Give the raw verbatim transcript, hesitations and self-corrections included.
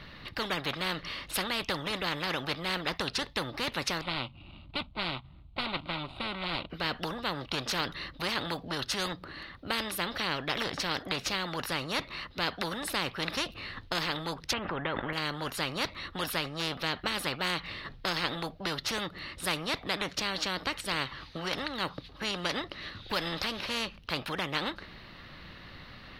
Công đoàn Việt Nam, sáng nay Tổng Liên đoàn Lao động Việt Nam đã tổ chức tổng kết và trao giải kết quả qua một vòng sơ loại và bốn vòng tuyển chọn với hạng mục biểu chương. Ban giám khảo đã lựa chọn để trao một giải nhất và bốn giải khuyến khích. Ở hạng mục tranh cổ động là một giải nhất, một giải nhì và ba giải ba. Ở hạng mục biểu chương, giải nhất đã được trao cho tác giả Nguyễn Ngọc Huy Mẫn, quận Thanh Khê, thành phố Đà Nẵng.